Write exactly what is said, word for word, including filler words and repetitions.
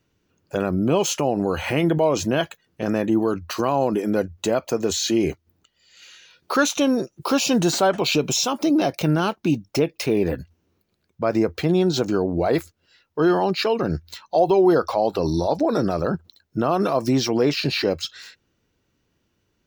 that a millstone were hanged about his neck, and that he were drowned in the depth of the sea. Christian, Christian discipleship is something that cannot be dictated by the opinions of your wife or your own children. Although we are called to love one another, none of these relationships